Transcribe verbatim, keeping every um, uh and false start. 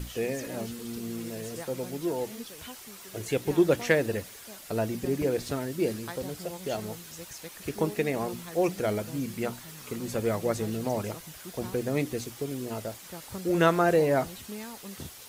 è stato potuto, si è potuto accedere alla libreria personale di Ellington e sappiamo che conteneva, oltre alla Bibbia, che lui sapeva quasi a memoria, completamente sottolineata, una marea